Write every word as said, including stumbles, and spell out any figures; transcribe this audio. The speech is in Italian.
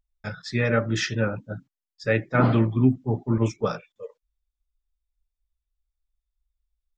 Si era avvicinata, saettando il gruppo con lo sguardo.